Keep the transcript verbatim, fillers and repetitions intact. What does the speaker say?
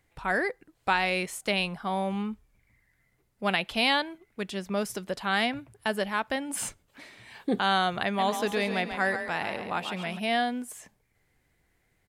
part by staying home when I can, which is most of the time as it happens. Um, I'm, I'm also, also doing, doing my part, part by washing, washing my hands,